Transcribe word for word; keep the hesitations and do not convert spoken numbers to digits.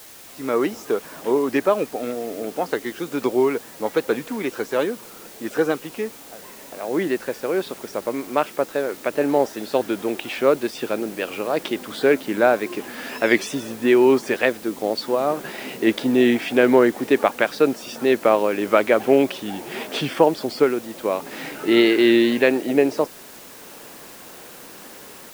Maoïste, au départ on, on, on pense à quelque chose de drôle, mais en fait pas du tout, il est très sérieux, il est très impliqué. Alors oui, il est très sérieux, sauf que ça marche pas, très, pas tellement, c'est une sorte de Don Quichotte, de Cyrano de Bergerac, qui est tout seul, qui est là avec, avec ses idéaux, ses rêves de grand soir, et qui n'est finalement écouté par personne, si ce n'est par les vagabonds qui, qui forment son seul auditoire. Et, et il, a, il a une sorte